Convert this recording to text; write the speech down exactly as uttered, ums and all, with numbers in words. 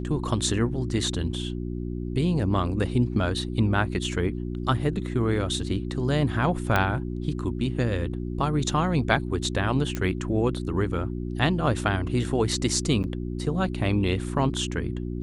to a considerable distance. Being among the hindmost in Market Street, I had the curiosity to learn how far he could be heard by retiring backwards down the street towards the river, and I found his voice distinct till I came near Front Street.